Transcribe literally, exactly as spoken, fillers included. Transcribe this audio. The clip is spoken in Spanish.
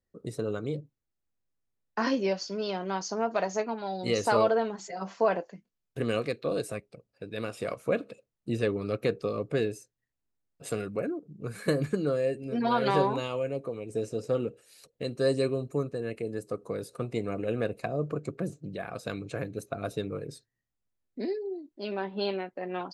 Y será la mía. Ay, Dios mío, no, eso me parece como Y un sabor eso, demasiado fuerte. primero que todo, exacto, es demasiado fuerte. Y segundo que todo, pues, eso no es bueno. No es, no, no No, debe ser no. nada bueno comerse eso solo. Entonces llegó un punto en el que les tocó descontinuarlo del mercado porque pues ya, o sea, mucha gente estaba haciendo eso. Mm, imagínate, no.